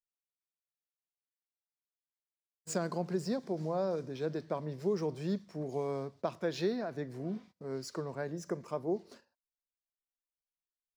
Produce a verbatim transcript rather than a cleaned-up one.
C'est un grand plaisir pour moi déjà d'être parmi vous aujourd'hui pour euh, partager avec vous euh, ce que l'on réalise comme travaux.